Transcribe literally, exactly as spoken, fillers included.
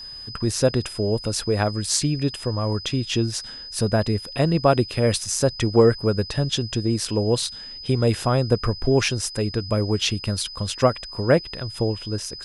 But we set it forth as we have received it from our teachers, so that if anybody cares to set to work with attention to these laws, he may find the proportions stated by which he can construct correct and faultless